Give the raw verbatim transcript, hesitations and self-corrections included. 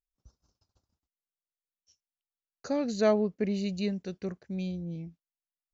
как зовут президента туркмении